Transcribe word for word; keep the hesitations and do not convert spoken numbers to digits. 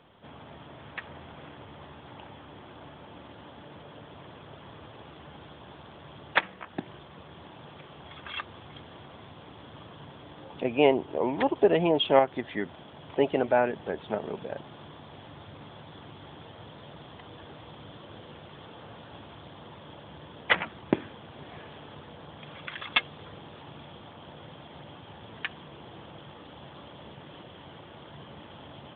Again, a little bit of hand shock if you're thinking about it, but it's not real bad.